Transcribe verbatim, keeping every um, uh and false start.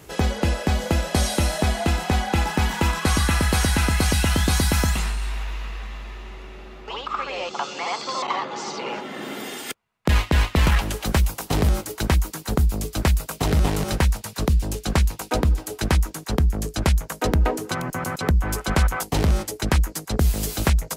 We create a mental atmosphere.